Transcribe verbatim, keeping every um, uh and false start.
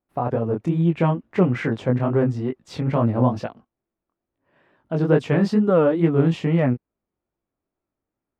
发表的第一张正式全长专辑《青少年妄想》。那就在全新的一轮巡演